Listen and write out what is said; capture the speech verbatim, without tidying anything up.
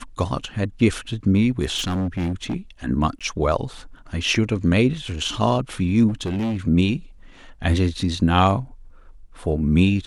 God had gifted me with some beauty and much wealth, I should have made it as hard for you to leave me as it is now for me